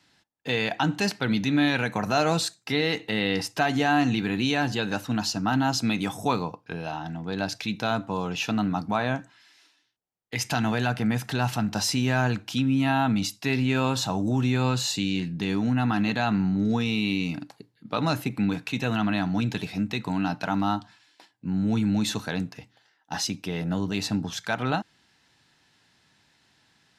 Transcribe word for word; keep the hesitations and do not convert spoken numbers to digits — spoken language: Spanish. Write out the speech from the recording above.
Eh, antes, permitidme recordaros que eh, está ya en librerías ya de hace unas semanas Mediojuego, la novela escrita por Seanan McGuire. Esta novela que mezcla fantasía, alquimia, misterios, augurios y de una manera muy... podemos decir que muy escrita de una manera muy inteligente con una trama muy muy sugerente. Así que no dudéis en buscarla.